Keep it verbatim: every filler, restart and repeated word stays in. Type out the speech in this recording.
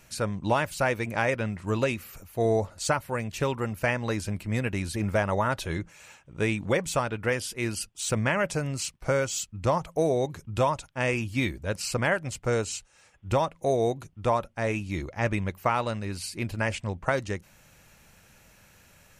some life-saving aid and relief for suffering children, families and communities in Vanuatu. The website address is samaritans purse dot org dot a u. That's samaritans purse dot org dot a u. Abby McFarlane is International Project